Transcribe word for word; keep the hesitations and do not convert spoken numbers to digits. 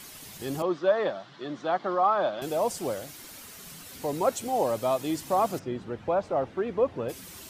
in Hosea, in Zechariah, and elsewhere. For much more about these prophecies, request our free booklet,